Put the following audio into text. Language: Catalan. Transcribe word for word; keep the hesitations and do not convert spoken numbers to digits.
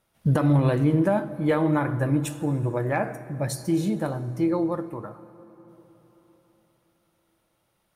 Damunt la llinda hi ha un arc de mig punt dovellat, vestigi de l'antiga obertura.